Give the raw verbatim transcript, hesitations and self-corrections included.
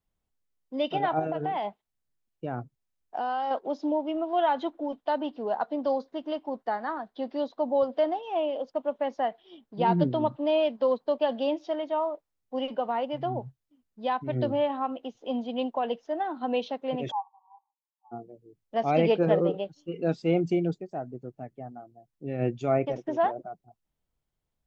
लेकिन आपको पता और है क्या? आ, उस मूवी में वो राजू कूदता भी क्यों है? अपनी दोस्ती के लिए कूदता है ना, क्योंकि उसको बोलते नहीं है उसका प्रोफेसर, या हम्म तो तुम हम्म अपने दोस्तों के अगेंस्ट चले जाओ, पूरी गवाही दे दो, हम्म या फिर हम्म, तुम्हें हम इस इंजीनियरिंग कॉलेज से ना हमेशा के लिए हमेशा। निकाल हाँ, वही। और एक रस्टिकेट कर देंगे। से, सेम सीन उसके साथ भी तो था, क्या नाम है, जॉय किसके करके एक साथ? लड़का था।